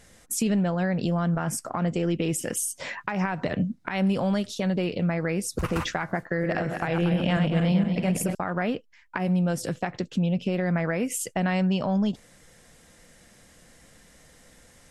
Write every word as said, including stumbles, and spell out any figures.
Stephen Miller and Elon Musk on a daily basis. I have been. I am the only candidate in my race with a track record of fighting and winning against the far right. I am the most effective communicator in my race, and I am the only